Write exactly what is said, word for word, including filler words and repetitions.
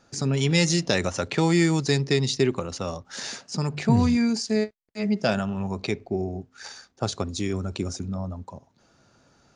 そのイメージ自体がさ共有を前提にしてるからさ、その共有性みたいなものが結構確かに重要な気がするな。なんか